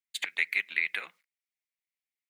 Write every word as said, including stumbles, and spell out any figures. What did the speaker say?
a decade later,